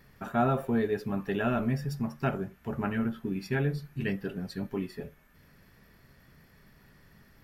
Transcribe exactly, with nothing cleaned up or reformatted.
La embajada fue desmantelada meses más tarde por maniobras judiciales y la intervención policial.